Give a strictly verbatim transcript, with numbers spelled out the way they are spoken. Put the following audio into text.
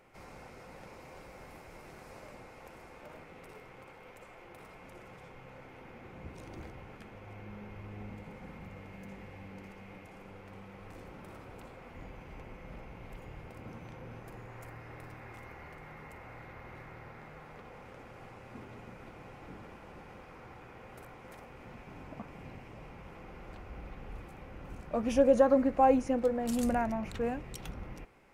Ok, joguei já estão aqui para aí sempre mesmo em Branos,